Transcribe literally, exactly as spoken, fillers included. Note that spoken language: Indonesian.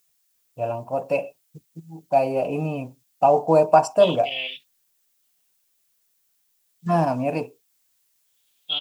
Jalan Kote itu kayak ini, tahu kue pastel nggak? Okay. Nah, mirip.